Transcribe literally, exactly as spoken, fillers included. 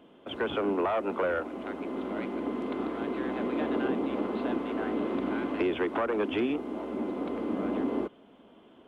Grissom, loud and clear. Roger. Have we got an I P from seventy-nine? He's reporting a G.